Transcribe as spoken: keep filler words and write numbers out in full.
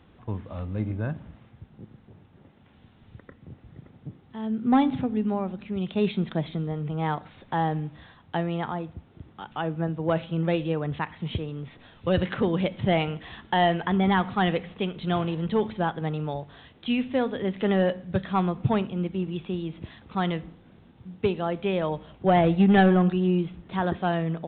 for a lady there. Um, mine's probably more of a communications question than anything else. Um, I mean, I I remember working in radio when fax machines were the cool hip thing, um, and they're now kind of extinct and no one even talks about them anymore. Do you feel that there's going to become a point in the B B C's kind of big ideal where you no longer use telephone